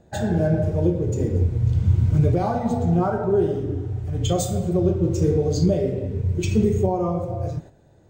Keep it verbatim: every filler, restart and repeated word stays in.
Then for the liquid table. When the values do not agree, an adjustment to the liquid table is made, which can be thought of as